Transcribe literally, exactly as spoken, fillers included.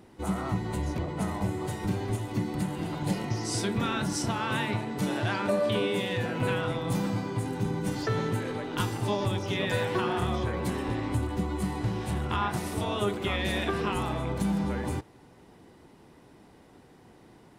Took my time, but I'm here now. I forget how. I forget how.